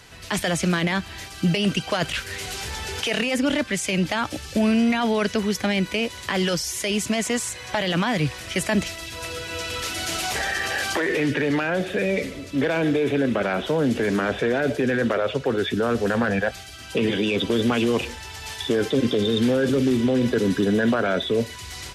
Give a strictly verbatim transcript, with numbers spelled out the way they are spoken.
hasta la semana veinticuatro. ¿Qué riesgo representa un aborto justamente a los seis meses para la madre gestante? Pues entre más eh, grande es el embarazo, entre más edad tiene el embarazo, por decirlo de alguna manera, el riesgo es mayor, ¿cierto? Entonces no es lo mismo interrumpir un embarazo